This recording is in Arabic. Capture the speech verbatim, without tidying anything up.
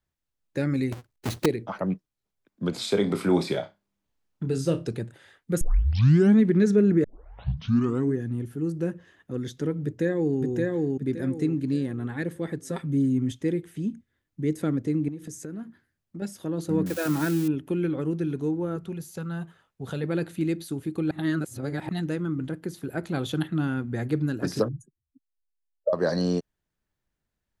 تعمل ايه؟ تشترك. احنا بتشترك بفلوس يعني. بالظبط كده. بس يعني بالنسبه اللي كتير قوي يعني الفلوس ده او الاشتراك بتاعه بتاعه بيبقى ميتين جنيه. يعني انا عارف واحد صاحبي مشترك فيه بيدفع ميتين جنيه في السنة. بس خلاص هو مم. كده معاه ال- كل العروض اللي جوه طول السنة. وخلي بالك فيه لبس وفيه كل حاجة، بس احنا دايما بنركز في الاكل علشان احنا بيعجبنا الاكل. بالظبط. طب يعني